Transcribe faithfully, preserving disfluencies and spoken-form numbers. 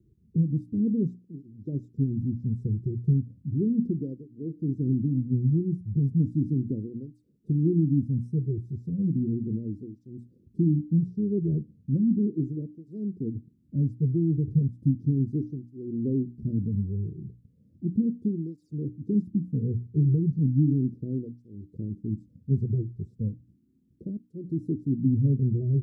They have established Just Transition Center to bring together workers and their unions, businesses and governments, communities and civil society organizations to ensure that labor is represented as the world attempts to transition to a low-carbon world. I talked to Miz Smith just before a major U N climate change conference was about to start. COP twenty-six will be held in Glasgow